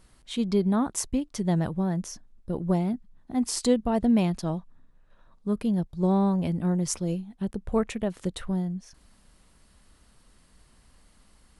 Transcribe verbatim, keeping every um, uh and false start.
She did not speak to them at once, but went and stood by the mantel, looking up long and earnestly at the portrait of the twins.